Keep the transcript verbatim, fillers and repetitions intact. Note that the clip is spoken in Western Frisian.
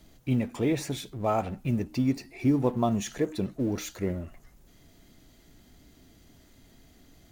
Yn 'e kleasters waarden yndertiid hiel wat manuskripten oerskreaun.